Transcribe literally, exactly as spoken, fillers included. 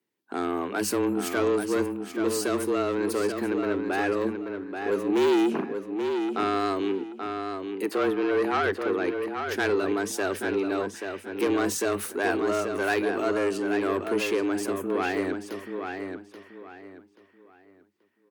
Um, as someone who struggles with, with self-love, and it's always kind of been a battle with me, with me, um, um, it's always been really hard to, like, try to love myself and, you know, give myself that love that I give others and, you know, appreciate myself for who I am.